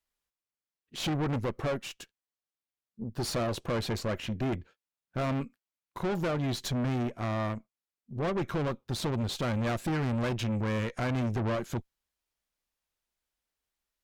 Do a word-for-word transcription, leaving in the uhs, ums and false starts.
she wouldn't have approached the sales process like she did. Um, core values to me are why we call it the sword and the stone, the Arthurian legend where only the rightful